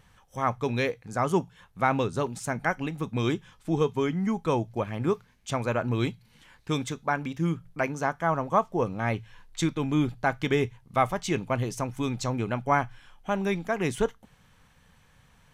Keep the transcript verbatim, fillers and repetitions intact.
khoa học công nghệ, giáo dục và mở rộng sang các lĩnh vực mới phù hợp với nhu cầu của hai nước trong giai đoạn mới. Thường trực Ban Bí thư đánh giá cao đóng góp của ngài Tsutomu Takebe và phát triển quan hệ song phương trong nhiều năm qua, hoan nghênh các đề xuất